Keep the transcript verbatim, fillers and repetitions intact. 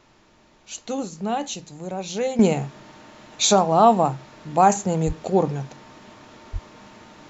что значит выражение шалава баснями кормят